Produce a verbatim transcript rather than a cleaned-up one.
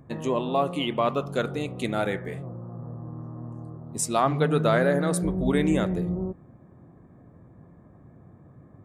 जो अल्लाह की इबादत करते हैं किनारे पे। इस्लाम का जो दायरा है ना उसमें पूरे नहीं आते।